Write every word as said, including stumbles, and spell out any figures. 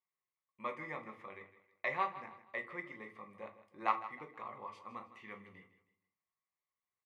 ꯃꯗꯨ ꯌꯥꯝꯅ ꯐꯔꯦ ꯑꯩꯍꯥꯛꯅ ꯑꯩꯈꯣꯏꯒꯤ ꯂꯩꯐꯝꯗ ꯂꯥꯛꯂꯤꯕ ꯀꯥꯔ ꯋꯥꯁ ꯑꯃ ꯊꯤꯔꯝꯃꯤꯅꯤ